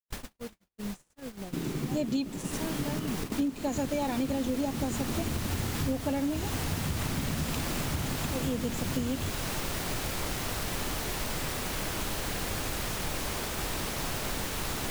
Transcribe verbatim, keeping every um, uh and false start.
ये deep pink का सकते हैं या रानी कलर जो भी आप कर सकते हैं वो कलर में है। और ये देख सकते हैं